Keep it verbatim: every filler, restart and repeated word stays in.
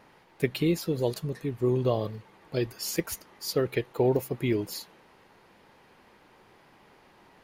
The case was ultimately ruled on by the Sixth Circuit Court of Appeals.